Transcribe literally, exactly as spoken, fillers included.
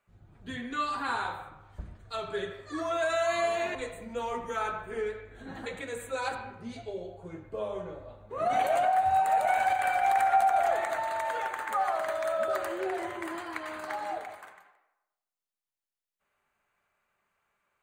Do not have a big wing. It's no Brad Pitt. They're gonna slash the awkward boner.